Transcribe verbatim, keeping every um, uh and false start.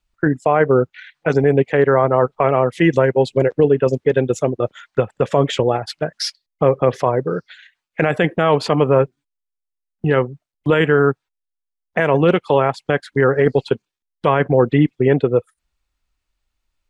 crude fiber as an indicator on our on our feed labels when it really doesn't get into some of the the, the functional aspects of, of fiber. And I think now some of the you know later analytical aspects, we are able to dive more deeply into the